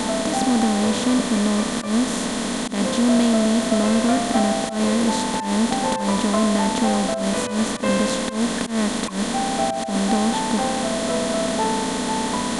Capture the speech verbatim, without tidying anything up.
This moderation announcements that you may live longer and acquire strength to enjoy natural blessings and the strong character from those who